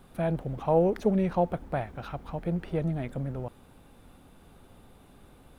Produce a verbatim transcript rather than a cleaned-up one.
แฟนผมเขาช่วงนี้เขาแปลกๆอะครับเขาเพี้ยนๆยังไงก็ไม่รู้